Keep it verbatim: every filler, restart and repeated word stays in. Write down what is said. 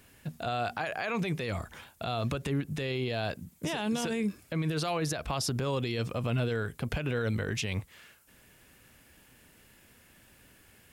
Uh, I, I don't think they are, uh, but they they uh, yeah so, no. So, they, I mean, there's always that possibility of, of another competitor emerging.